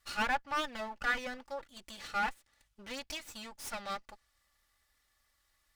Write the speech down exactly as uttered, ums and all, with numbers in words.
भारतमा नौकायनको इतिहास ब्रिटिस युगसम्म